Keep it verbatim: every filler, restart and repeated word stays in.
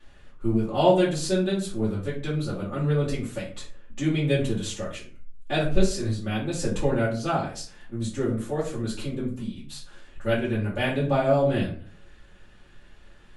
who with all their descendants were the victims of an unrelenting fate, dooming them to destruction. Oedipus, in his madness, had torn out his eyes, and was driven forth from his kingdom Thebes, dreaded and abandoned by all men.